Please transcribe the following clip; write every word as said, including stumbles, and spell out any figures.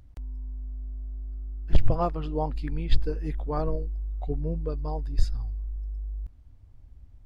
As palavras do alquimista ecoaram como uma maldição.